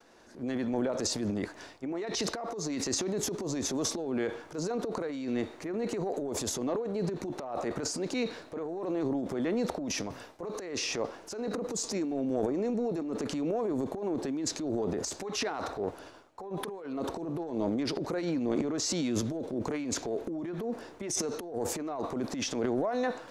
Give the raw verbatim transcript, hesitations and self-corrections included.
не відмовлятись від них. І моя чітка позиція, сьогодні цю позицію висловлює президент України, керівник його офісу, народні депутати, представники переговорної групи, Леонід Кучма, про те, що це неприпустима умова, і не будемо на такій умові виконувати Мінські угоди. Спочатку контроль над кордоном між Україною і Росією з боку українського уряду, після того фінал політичного регулювання,